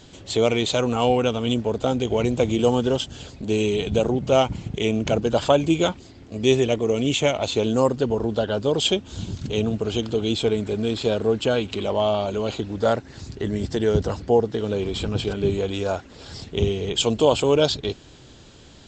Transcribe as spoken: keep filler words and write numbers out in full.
Se va a realizar una obra también importante, cuarenta kilómetros de, de ruta en carpeta asfáltica, desde La Coronilla hacia el norte por ruta catorce, en un proyecto que hizo la Intendencia de Rocha y que la va, lo va a ejecutar el Ministerio de Transporte con la Dirección Nacional de Vialidad. Eh, son todas obras... Eh,